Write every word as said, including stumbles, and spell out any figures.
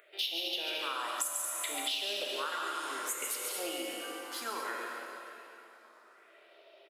Change our lives to ensure the water we use is clean, pure,